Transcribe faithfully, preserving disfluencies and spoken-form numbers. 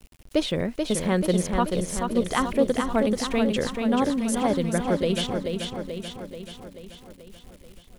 Fisher, his hands in his pockets, looked after the departing stranger, nodding his head in reprobation.